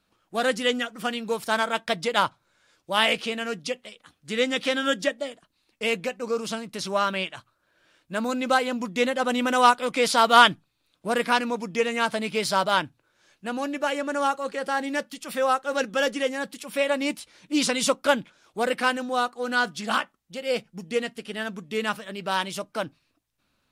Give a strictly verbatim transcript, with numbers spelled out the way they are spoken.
warra jireenyaaf dhufaniin gooftaan har'a akka jedha waa'ee keenan hojjedheedha jireenya keenan hojjedheedha eeggadhu garuu sanittis waameedha. Namoonni baay'een buddeena dhabanii mana Waaqayyoo keessaa ba'an warri kaan immoo buddeena nyaatanii keessaa ba'an. Namoonni baay'ee mana Waaqayyoo kee ta'anii natti cufee Waaqayyoo balbala jireenya natti cufeedhaniiti dhiisanii sokkan warri kaan immoo Waaqayyoo naaf jiraadhu jedhee buddeenatti kennan buddeenaa fedhanii ba'anii sokkan.